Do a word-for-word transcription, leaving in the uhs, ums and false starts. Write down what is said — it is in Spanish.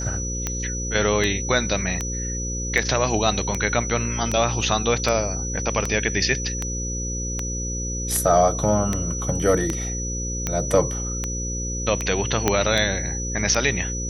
Pero y cuéntame, ¿qué estabas jugando? ¿Con qué campeón andabas usando esta, esta partida que te hiciste? Estaba con, con Yori, en la top. Top, ¿te gusta jugar eh, en esa línea?